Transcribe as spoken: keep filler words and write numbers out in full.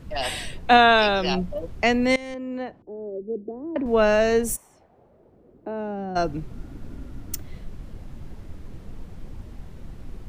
Yes, Um, exactly. and then, uh, the bad was, um